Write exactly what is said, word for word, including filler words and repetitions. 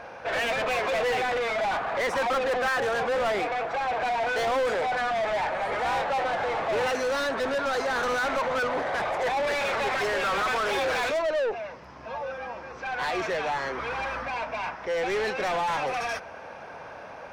Es el propietario, míralo ahí. Se une. Y el ayudante, míralo allá, rodando con el bus. Ahí se van. Que vive el trabajo.